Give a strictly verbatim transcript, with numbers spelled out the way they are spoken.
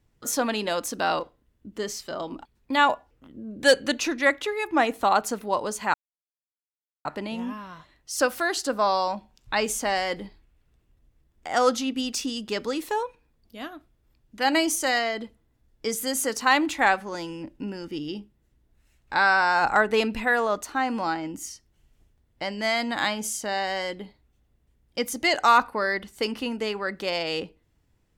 so many notes about this film. Now, the the trajectory of my thoughts of what was ha- happening. Yeah. So first of all, I said L G B T Ghibli film. Yeah. Then I said, is this a time traveling movie? Uh, are they in parallel timelines? And then I said, it's a bit awkward thinking they were gay.